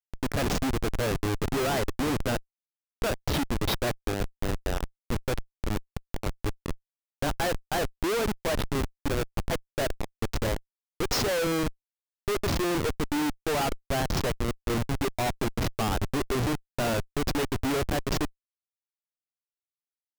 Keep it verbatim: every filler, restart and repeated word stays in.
you kind of see what they're trying to do. But you're right, it's really not, not super respectful. And, uh, now, I, I have one question, you know, hypothetical. So, let's say, let's assume if the dude pull out the last second and you get offered the spot. Is it, uh, let's make a deal type of situation?